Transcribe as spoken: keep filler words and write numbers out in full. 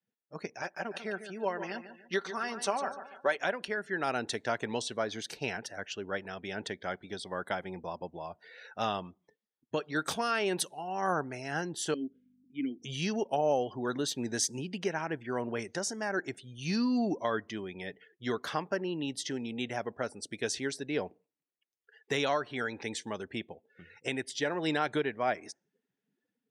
Okay, I, I don't care if you are, man. Your clients are, right? I don't care if you're not on TikTok, and most advisors can't actually right now be on TikTok because of archiving and blah, blah, blah. Um, but your clients are, man. So, you know, you all who are listening to this need to get out of your own way. It doesn't matter if you are doing it. Your company needs to, and you need to have a presence, because here's the deal. They are hearing things from other people, and it's generally not good advice.